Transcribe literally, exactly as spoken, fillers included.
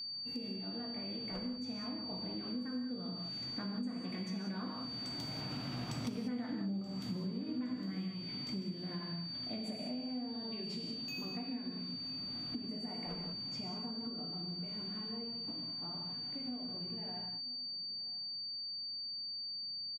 Phiền đó là cái cắn chéo của cái nhóm răng cửa và muốn giải cái cắn chéo đó. Thì cái giai đoạn một với bạn này thì là em sẽ điều trị bằng cách là mình sẽ giải cắn chéo răng cửa bằng một cái hàm Harley đó, kết hợp với là